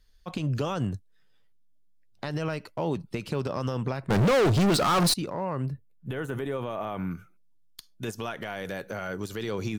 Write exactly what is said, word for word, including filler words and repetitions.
fucking gun. And they're like, oh, they killed the unarmed black man. No, he was obviously armed. There's a video of a, um, this black guy that uh, was a video. He